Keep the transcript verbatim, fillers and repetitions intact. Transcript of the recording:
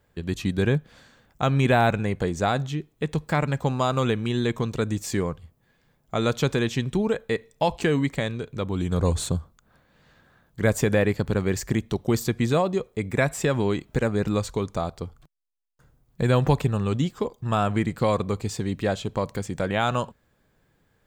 a decidere, ammirarne i paesaggi e toccarne con mano le mille contraddizioni. Allacciate le cinture e occhio ai weekend da Bollino Rosso. Grazie ad Erika per aver scritto questo episodio e grazie a voi per averlo ascoltato. È da un po' che non lo dico, ma vi ricordo che se vi piace Podcast Italiano